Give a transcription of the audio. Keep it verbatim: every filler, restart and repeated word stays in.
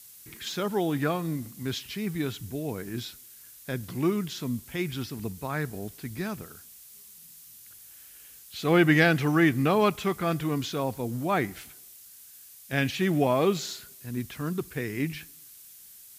several young mischievous boys had glued some pages of the Bible together. So he began to read, Noah took unto himself a wife, and she was, and he turned the page,